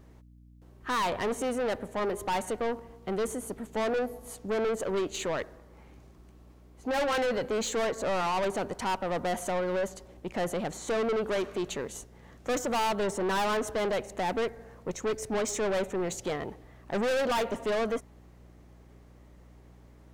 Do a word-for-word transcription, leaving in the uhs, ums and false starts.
Hi, I'm Susan at Performance Bicycle, and this is the Performance Women's Elite Short. It's no wonder that these shorts are always at the top of our bestseller list because they have so many great features. First of all, there's a nylon spandex fabric which wicks moisture away from your skin. I really like the feel of this